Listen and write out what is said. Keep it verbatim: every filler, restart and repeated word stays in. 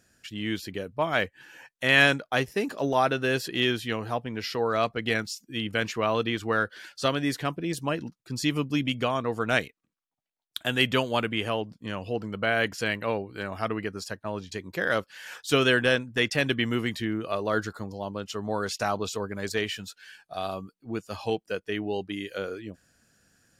use to get by. And I think a lot of this is, you know, helping to shore up against the eventualities where some of these companies might conceivably be gone overnight. And they don't want to be held, you know, holding the bag saying, oh, you know, how do we get this technology taken care of? So they're then they tend to be moving to uh, larger conglomerates or more established organizations um, with the hope that they will be, uh, you know,